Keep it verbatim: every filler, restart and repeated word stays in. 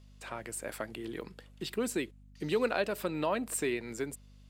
Tagesevangelium. Ich grüße Sie. Im jungen Alter von neunzehn sind Sie